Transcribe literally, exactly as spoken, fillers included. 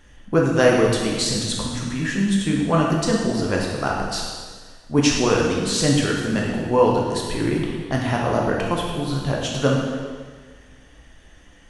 whether they were to be sent as contributions to one of the temples of Aesculapius, which were the centre of the medical world at this period and had elaborate hospitals attached to them,